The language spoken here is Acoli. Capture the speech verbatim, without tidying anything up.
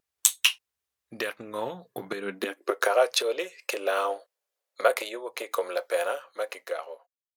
Dek ngo obedo dek pa kaka acholi ki lao ma kiyubo ki i kom lapena ma kigako.